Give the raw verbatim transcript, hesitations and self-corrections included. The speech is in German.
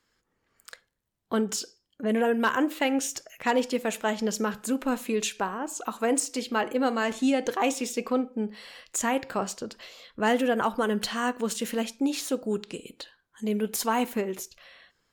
Und wenn du damit mal anfängst, kann ich dir versprechen, das macht super viel Spaß, auch wenn es dich mal immer mal hier dreißig Sekunden Zeit kostet, weil du dann auch mal an einem Tag, wo es dir vielleicht nicht so gut geht, an dem du zweifelst,